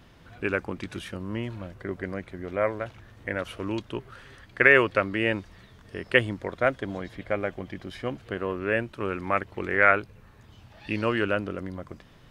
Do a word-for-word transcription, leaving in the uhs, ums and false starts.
de la Constitución misma. Creo que no hay que violarla en absoluto. Creo también eh, que es importante modificar la Constitución, pero dentro del marco legal y no violando la misma Constitución.